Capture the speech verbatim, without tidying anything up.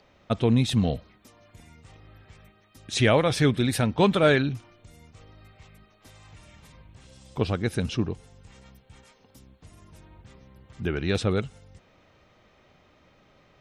atonismo. Si ahora se utilizan contra él, cosa que censuro, debería saber